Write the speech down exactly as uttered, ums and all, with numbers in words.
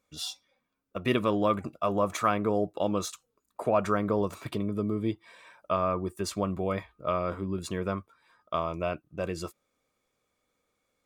a bit of a love, a love triangle, almost quadrangle at the beginning of the movie, uh, with this one boy uh, who lives near them. Uh, and that that is a